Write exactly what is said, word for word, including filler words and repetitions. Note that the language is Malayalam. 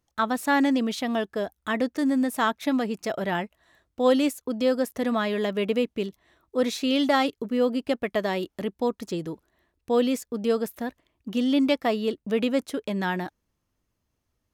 അവസാന നിമിഷങ്ങൾക്കു അടുത്തുനിന്ന് സാക്ഷ്യം വഹിച്ച ഒരാൾ, പോലീസ് ഉദ്യോഗസ്ഥരുമായുള്ള വെടിവയ്പിൽ ഒരു ഷീൽഡായി ഉപയോഗിക്കപ്പെട്ടതായി റിപ്പോർട്ട് ചെയ്തു. പോലീസ് ഉദ്യോഗസ്ഥർ ഗില്ലിന്റെ കൈയിൽ വെടിവെച്ചു എന്നാണ്